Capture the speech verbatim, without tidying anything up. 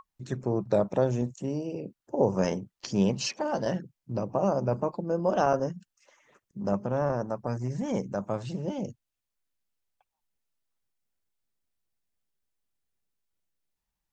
E, tipo, dá pra gente, pô, velho, quinhentos k, né? Dá pra, dá pra comemorar, né? Dá pra, dá pra viver, dá pra viver.